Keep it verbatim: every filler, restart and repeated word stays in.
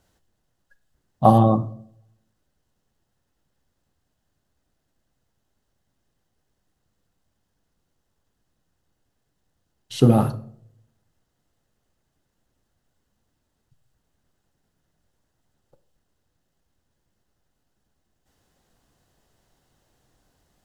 啊，是吧？